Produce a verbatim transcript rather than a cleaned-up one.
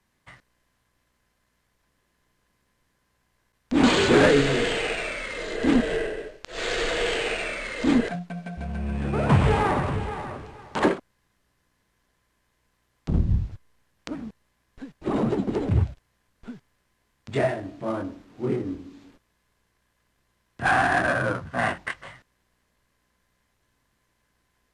Jan Fun wins. Perfect.